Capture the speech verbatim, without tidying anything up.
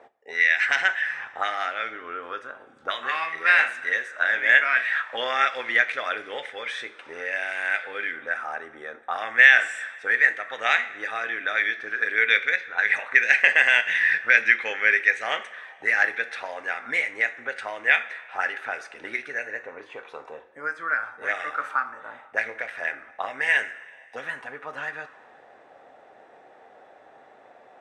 Ja, det er rolig, vet du. Daniel, yes, yes, amen. Og, og vi er klare nå for skikkelig å rulle her i byen. Amen. Så vi venter på deg. Vi har rullet ut rød løper. Nei, vi har ikke det. Men du kommer, ikke sant? Det er i Betania. Menigheten Betania her i Fauske. Ligger ikke den rett over et kjøpesenter? Jo, jeg tror det. Det er ja. klokka fem i dag. Det er klokka fem. Amen. Da venter vi på deg, vet du.